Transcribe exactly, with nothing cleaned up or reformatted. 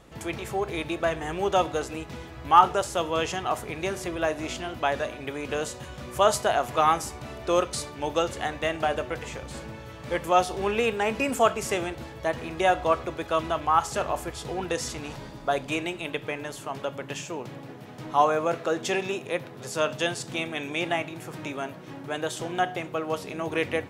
twenty-four A D by Mahmud of Ghazni marked the subversion of Indian civilization by the invaders, first the Afghans, Turks, Mughals and then by the Britishers. It was only in nineteen forty-seven that India got to become the master of its own destiny by gaining independence from the British rule. However, culturally its resurgence came in May nineteen fifty-one when the Somnath temple was inaugurated